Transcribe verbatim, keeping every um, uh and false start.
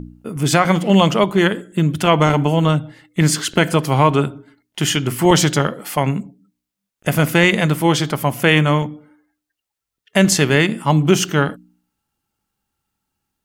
We zagen het onlangs ook weer in Betrouwbare Bronnen in het gesprek dat we hadden tussen de voorzitter van F N V en de voorzitter van V N O N C W, Han Busker.